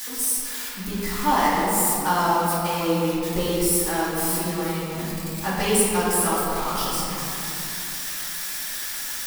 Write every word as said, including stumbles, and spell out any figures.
because of a base of feeling, a base of self-consciousness.